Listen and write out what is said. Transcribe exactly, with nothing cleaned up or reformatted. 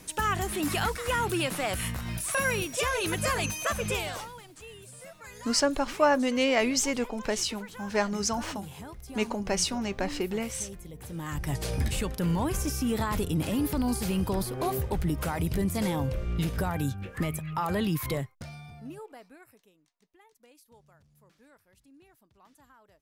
Sparen vind je ook jouw B F F. Furry Jelly Metallic Fluffy Tail. Nous sommes parfois amenés à user de compassion envers nos enfants. Mais compassion n'est pas faiblesse. Shop de mooiste sieraden in een van onze winkels of op lucardi punt n l. Lucardi, met alle liefde. Nieuw bij Burger King, de plant-based Whopper. Voor burgers die meer van planten houden.